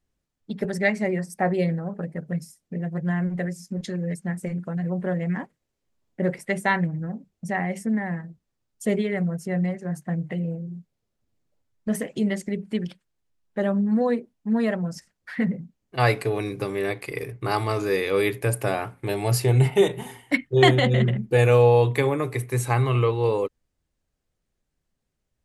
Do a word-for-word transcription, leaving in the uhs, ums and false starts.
y que pues gracias a Dios está bien, ¿no? Porque pues desafortunadamente a veces muchos bebés nacen con algún problema, pero que esté sano, ¿no? O sea, es una serie de emociones bastante, no sé, indescriptible, pero muy, muy hermosa. Ay, qué bonito, mira que nada más de oírte hasta me emocioné. Eh, pero qué bueno que estés sano luego.